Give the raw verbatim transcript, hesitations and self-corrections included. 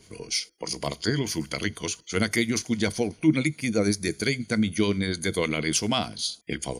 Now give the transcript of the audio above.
Los, por su parte, los ultrarricos son aquellos cuya fortuna líquida es de treinta millones de dólares o más. El favorito